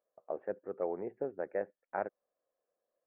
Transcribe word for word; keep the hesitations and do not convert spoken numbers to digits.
els set protagonistes d'aquest arc.